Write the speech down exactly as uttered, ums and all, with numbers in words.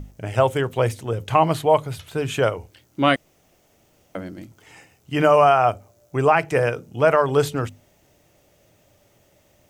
and a healthier place to live. Thomas, welcome to the show. Mike, having me. You know, uh, we like to let our listeners